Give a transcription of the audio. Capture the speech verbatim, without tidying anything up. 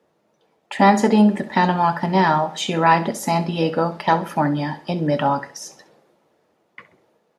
Transiting the Panama Canal, she arrived at San Diego, California in mid-August.